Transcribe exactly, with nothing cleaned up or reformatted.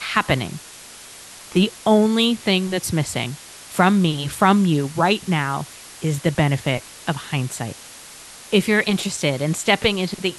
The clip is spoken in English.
happening. The only thing that's missing from me, from you right now, is the benefit of hindsight. If you're interested in stepping into the